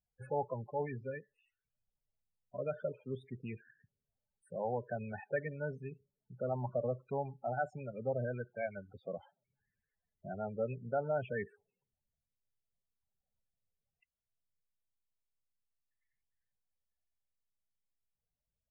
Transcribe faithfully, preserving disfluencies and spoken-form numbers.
فهو كان قوي ازاي، هو دخل فلوس كتير، فهو كان محتاج الناس دي. انت لما خرجتهم انا حاسس ان الاداره هي اللي بتعند بصراحه، يعني ده, ده اللي انا شايفه.